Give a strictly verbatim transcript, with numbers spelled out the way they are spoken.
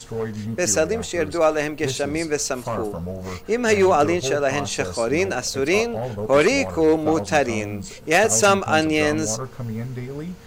וסלים שירדו עליהם גשמים ושמחו. אם היו עלין שלהן שחורין, אסורין, הוריקו מותרין. You had some onions